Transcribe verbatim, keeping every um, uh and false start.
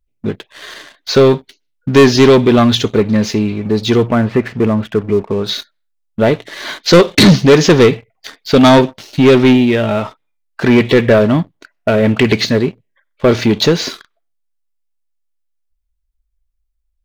Good. So this zero belongs to pregnancy, this zero point six belongs to glucose, right? So there is a way. So now here we uh, created, uh, you know, uh, empty dictionary for futures.